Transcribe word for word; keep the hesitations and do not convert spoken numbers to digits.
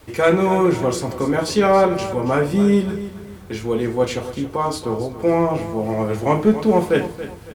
les canaux, je vois le centre commercial, je vois ma ville, je vois les voitures qui passent, le rond-point, je vois, je vois un peu de tout en fait.